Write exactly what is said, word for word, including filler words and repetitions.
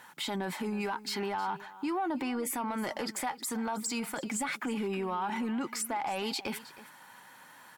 of who you actually are. You want to be with someone that accepts and loves you for exactly who you are, who looks their age. If